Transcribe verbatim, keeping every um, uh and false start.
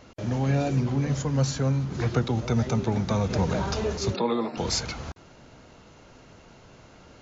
No voy a dar ninguna información respecto a lo que ustedes me están preguntando en este momento. Eso es todo lo que les puedo decir.